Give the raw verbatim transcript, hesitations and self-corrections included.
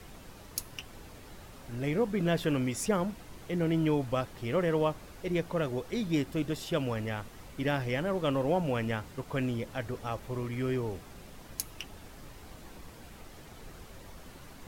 Nairobi National Museum ino ni nyumba kirorerwa iria koragwo igitwo indo cia mwanya iraheana rugano rwa mwanya rukoniye andu a bururi uyu.